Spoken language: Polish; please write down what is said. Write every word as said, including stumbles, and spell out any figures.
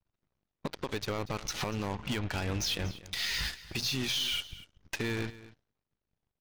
Odpowiedziała bardzo wolno, jąkając się. Widzisz, ty